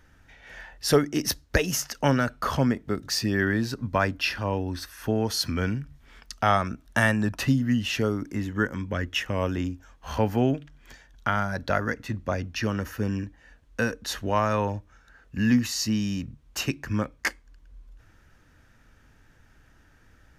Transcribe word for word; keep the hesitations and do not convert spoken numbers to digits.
So it's based on a comic book series by Charles Forsman, um, and the T V show is written by Charlie Hovell, uh, directed by Jonathan Ertzweil, Lucy Tickmuck,